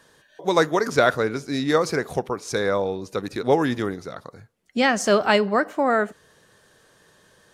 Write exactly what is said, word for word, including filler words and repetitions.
Well, like what exactly? You always say like corporate sales, W T O. What were you doing exactly? Yeah, so I work for